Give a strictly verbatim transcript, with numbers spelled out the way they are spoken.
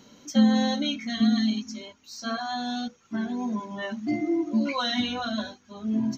เธอไม่เคยเจ็บสักครั้งและรู้ไว้ว่าคน